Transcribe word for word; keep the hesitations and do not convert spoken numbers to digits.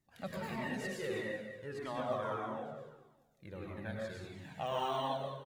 Okay. This kid has gone viral. You don't need to mention. Um,